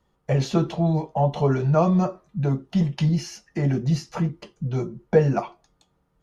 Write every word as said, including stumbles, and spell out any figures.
Elle se trouve entre le nome de Kilkís et le district de Pella.